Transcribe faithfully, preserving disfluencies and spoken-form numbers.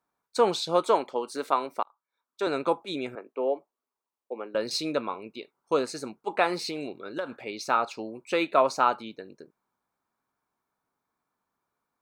这种时候，这种投资方法就能够避免很多我们人心的盲点，或者是什么不甘心我们认赔杀出、追高杀低等等。